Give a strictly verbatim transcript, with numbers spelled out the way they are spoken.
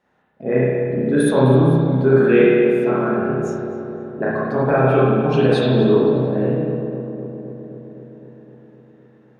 Et deux cent douze degrés Fahrenheit, la température de congélation de l'eau,